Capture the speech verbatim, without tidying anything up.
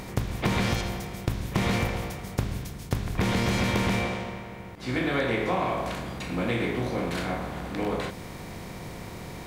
ชีวิตในวัยเด็กก็เหมือนเด็กๆทุกคนนะครับโลด